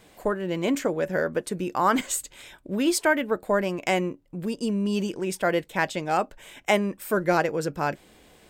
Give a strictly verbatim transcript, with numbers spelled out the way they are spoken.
recorded an intro with her, but to be honest, we started recording and we immediately started catching up and forgot it was a podcast.